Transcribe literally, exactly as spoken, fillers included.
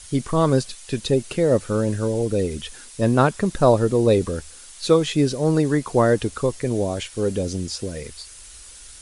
He promised to take care of her in her old age, and not compel her to labor, so she is only required to cook and wash for a dozen slaves.